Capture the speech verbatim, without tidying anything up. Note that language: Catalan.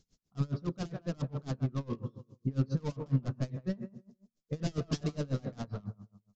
amb el seu caràcter abocat i dolç i el seu accent d'afecte, era el pària de la casa.